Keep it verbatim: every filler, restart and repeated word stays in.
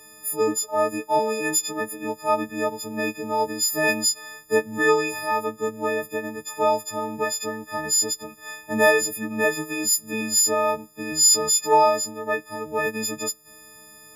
Flutes are the only instruments that you'll probably be able to make in all these things that really have a good way of getting the twelve-tone Western kind of system. And that is, if you measure these these um, these uh, straws in the right kind of way, these are just